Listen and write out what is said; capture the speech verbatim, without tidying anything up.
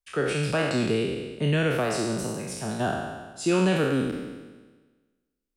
Invite due date, it notifies you when something's coming up, so you'll never be